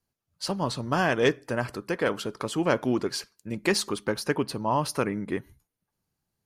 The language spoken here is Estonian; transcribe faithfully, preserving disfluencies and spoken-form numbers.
Samas on mäele ette nähtud tegevused ka suvekuudeks ning keskus peaks tegutsema aasta ringi.